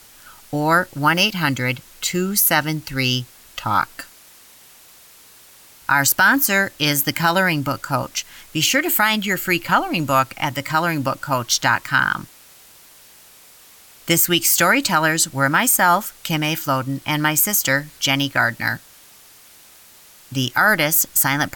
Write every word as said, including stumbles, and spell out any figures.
or one eight hundred, two seven three, talk. Our sponsor is The Coloring Book Coach. Be sure to find your free coloring book at the coloring book coach dot com. This week's storytellers were myself, Kim A. Floden, and my sister, Jenny Gardner. The artists, Silent